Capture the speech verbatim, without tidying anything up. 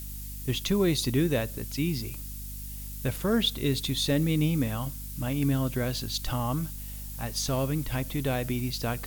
There's two ways to do that that's easy. The first is to send me an email. My email address is tom at solving type two diabetes dot com.